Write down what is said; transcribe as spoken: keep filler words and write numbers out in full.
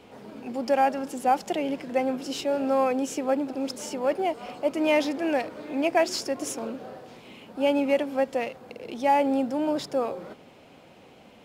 Буду радоваться завтра или когда-нибудь еще, но не сегодня, потому что сегодня это неожиданно. Мне кажется, что это сон. Я не верю в это. Я не думала, что